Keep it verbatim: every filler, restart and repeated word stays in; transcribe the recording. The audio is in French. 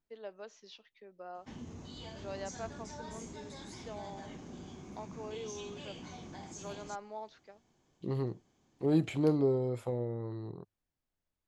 Et là-bas, c'est sûr que bah, genre, il n'y a pas forcément de soucis en, en Corée ou au Japon. Genre, il y en a moins en tout cas. Mhm. Oui, puis même, euh, enfin.